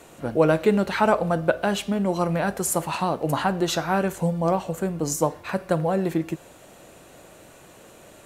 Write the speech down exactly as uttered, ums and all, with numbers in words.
ولكنه اتحرق وما تبقاش منه غير مئات الصفحات ومحدش عارف هم راحوا فين بالظبط. حتى مؤلف الكتاب